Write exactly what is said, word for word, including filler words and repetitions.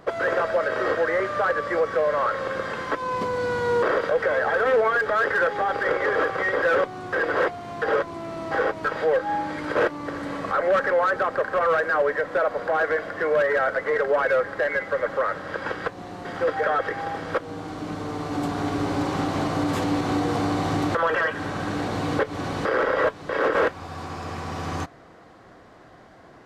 Pick up on the two forty-eight side to see what's going on. Okay, I know linebackers are not being used if you need that report. I'm working lines off the front right now. We just set up a five inch to a, uh, a gate of wide extending from the front. Still copy. Come on, Henry.